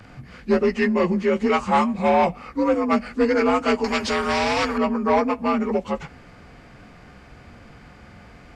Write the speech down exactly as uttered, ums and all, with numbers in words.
อย่าไปกินบ่อยคุณเจียวทีละครั้งพอรู้ไหมทำไมไม่งั้นในร่างกายคุณมันจะร้อนเวลามันร้อนมากๆในระบบขับ